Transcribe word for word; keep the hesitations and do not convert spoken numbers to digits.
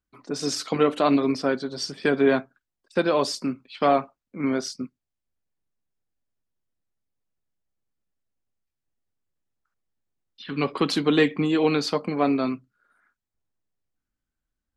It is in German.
Das ist komplett auf der anderen Seite. Das ist ja der, das ist ja der Osten. Ich war im Westen. Ich habe noch kurz überlegt, nie ohne Socken wandern.